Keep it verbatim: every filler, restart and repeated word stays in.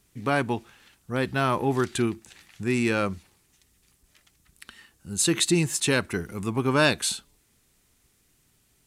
Bible right now over to the uh, sixteenth chapter of the book of Acts.